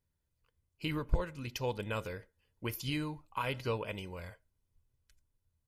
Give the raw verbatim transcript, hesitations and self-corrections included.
He reportedly told another, "With you, I'd go anywhere".